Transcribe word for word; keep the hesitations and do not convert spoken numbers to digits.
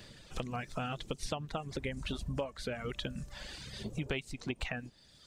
like that, but sometimes the game just bugs out and you basically can't